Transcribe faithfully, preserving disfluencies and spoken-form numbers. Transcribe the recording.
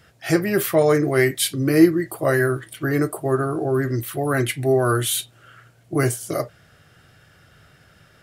Heavier falling weights may require three and a quarter or even four inch bores with uh,